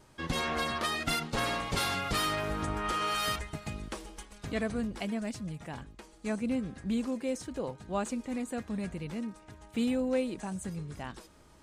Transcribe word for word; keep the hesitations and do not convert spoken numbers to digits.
여러분 안녕하십니까? 여기는 미국의 수도 워싱턴에서 보내드리는 브이오에이 방송입니다.